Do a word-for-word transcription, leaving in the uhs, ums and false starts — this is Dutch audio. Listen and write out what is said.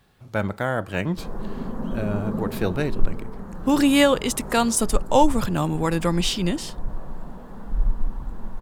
bij elkaar brengt, uh, wordt veel beter, denk ik. Hoe reëel is de kans dat we overgenomen worden door machines?